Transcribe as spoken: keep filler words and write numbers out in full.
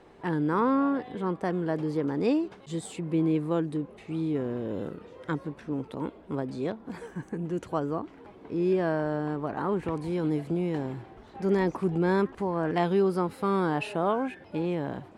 un an, j'entame la deuxième année. Je suis bénévole depuis euh, un peu plus longtemps, on va dire, deux trois ans. Et euh, voilà, aujourd'hui on est venu euh, donner un coup de main pour la rue aux enfants à Chorges et euh,